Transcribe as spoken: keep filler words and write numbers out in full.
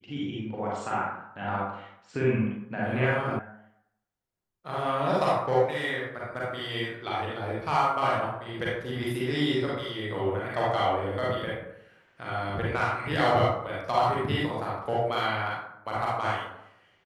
ที่อิงประวัติศาสตร์นะครับซึ่งในเรื่องอ่าแล้วสามก๊กนี่มันมันมีหลายหลายภาคมากเนาะมีเป็นทีวีซีรีส์ก็มีโอ้นั่นเก่าๆเลยก็มีเป็นอ่าเป็นหนังที่เอาแบบเหมือนตอนที่ของสามก๊กมามาทำใหม่